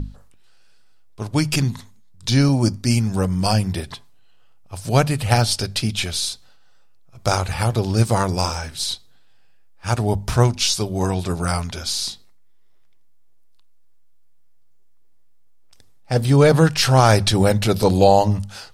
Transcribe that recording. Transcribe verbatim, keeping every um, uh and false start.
but we can do with being reminded of what it has to teach us about how to live our lives, how to approach the world around us. Have you ever tried to enter the long